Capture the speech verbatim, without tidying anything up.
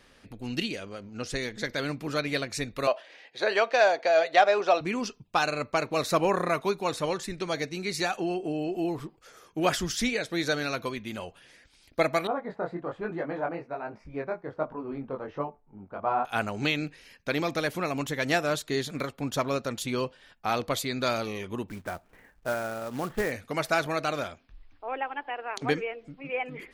hipocondria, no sé exactament on posaria l'accent, però és allò que, que ja veus el virus per, per qualsevol racó i qualsevol símptoma que tinguis ja ho, ho, ho, ho associes precisament a la covid dinou. Per parlar d'aquestes situacions i, a més a més, de l'ansietat que està produint tot això, que va en augment, tenim al telèfon a la Montse Cañadas, que és responsable d'atenció al pacient del grup I T A. Uh, Montse, com estàs? Bona tarda. Hola, bona tarda. Molt ben, bien, muy bien.